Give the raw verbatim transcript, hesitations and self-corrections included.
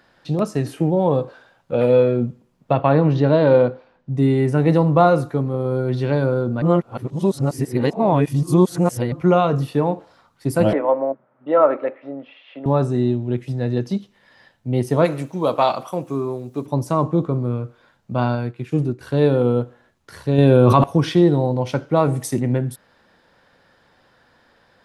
Chinois, c'est souvent, euh, euh, bah, par exemple, je dirais euh, des ingrédients de base comme, euh, je dirais, euh, ma- c'est c'est vraiment un plat différent. C'est ça qui Ouais. est vraiment bien avec la cuisine chinoise et ou la cuisine asiatique. Mais c'est vrai que du coup, bah, par- après, on peut, on peut prendre ça un peu comme euh, bah, quelque chose de très, euh, très euh, rapproché dans, dans chaque plat, vu que c'est les mêmes